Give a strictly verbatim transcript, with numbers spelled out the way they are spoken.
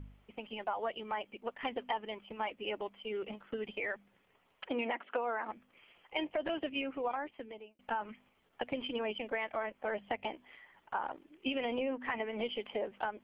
be thinking about what you might be, what kinds of evidence you might be able to include here in your next go around. And for those of you who are submitting um, a continuation grant or, or a second, um, even a new kind of initiative, um,